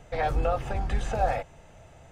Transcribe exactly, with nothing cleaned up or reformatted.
I have nothing to say.